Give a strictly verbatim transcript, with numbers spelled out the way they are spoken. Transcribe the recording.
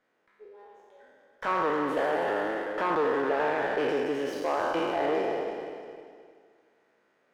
Tant de misère, tant de douleur et de désespoir étalés.